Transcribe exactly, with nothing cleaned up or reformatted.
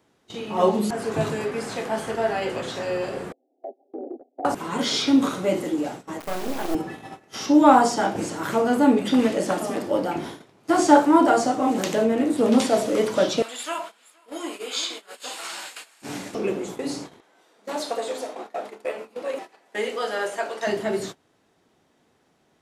საზოგადოების შეფასება რა იყო? არ შემხვედრია ადამიანი შუა ასაკის ახალგაზრდა მით უმეტეს არც მეტყოდა და საკმაოდ ასაკოვანი ადამიანებს რომელსაც ეთქვა ჩემთვის რომ ой ეშენა და პრობლემისთვის და სხვადასხვა საკმაოდ კარგი ტრენინგი და მე იყო საკუთარი თავის